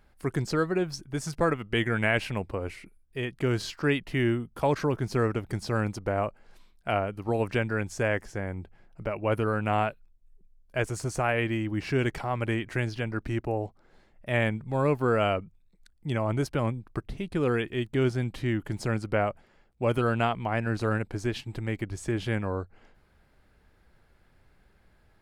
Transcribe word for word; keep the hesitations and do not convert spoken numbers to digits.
For conservatives, this is part of a bigger national push. It goes straight to cultural conservative concerns about uh, the role of gender and sex, and about whether or not, as a society, we should accommodate transgender people. And moreover, uh, you know, on this bill in particular, it, it goes into concerns about whether or not minors are in a position to make a decision, or